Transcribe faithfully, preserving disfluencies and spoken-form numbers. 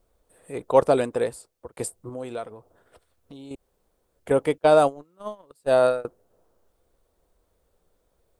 eh, córtalo en tres, porque es muy largo. Y creo que cada uno, o sea,